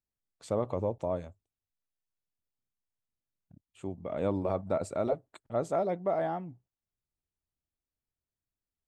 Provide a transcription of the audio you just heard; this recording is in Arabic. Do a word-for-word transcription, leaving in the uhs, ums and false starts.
اكسبك وهتقعد تعيط. شوف بقى، يلا هبدأ أسألك هسألك بقى يا عم.